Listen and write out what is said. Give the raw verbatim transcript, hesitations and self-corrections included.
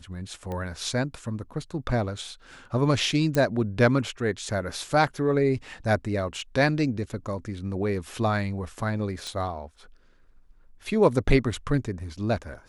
for an ascent from the Crystal Palace of a machine that would demonstrate satisfactorily that the outstanding difficulties in the way of flying were finally solved. Few of the papers printed his letter,